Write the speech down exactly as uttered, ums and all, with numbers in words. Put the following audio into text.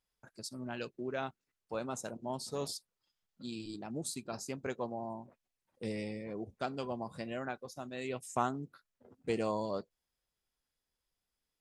que son una locura, poemas hermosos, y la música siempre como eh, buscando como generar una cosa medio funk, pero